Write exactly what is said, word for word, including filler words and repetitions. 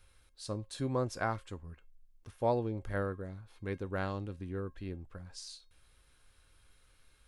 Some two months afterward, the following paragraph made the round of the European press.